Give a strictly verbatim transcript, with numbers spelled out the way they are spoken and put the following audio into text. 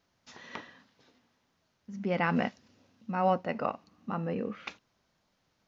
Zbieramy. Mało tego, mamy już